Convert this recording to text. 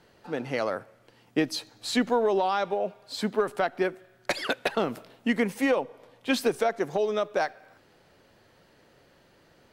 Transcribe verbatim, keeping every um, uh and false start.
inhaler. It's super reliable, super effective. You can feel just the effect of holding up that